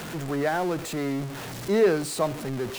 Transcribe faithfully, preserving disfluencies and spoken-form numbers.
reality is something that